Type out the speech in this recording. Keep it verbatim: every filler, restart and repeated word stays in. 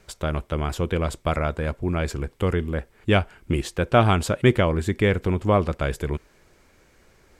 vastaanottamaan sotilasparaateja Punaiselle torille ja mistä tahansa, mikä olisi kertonut valtataistelun.